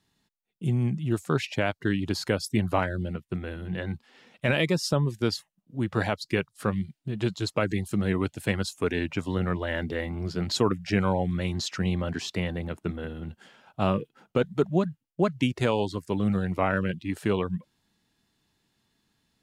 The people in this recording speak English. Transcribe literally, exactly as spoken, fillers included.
In your first chapter, you discuss the environment of the moon, and and I guess some of this we perhaps get from just by being familiar with the famous footage of lunar landings and sort of general mainstream understanding of the moon. Uh, but but what what details of the lunar environment do you feel are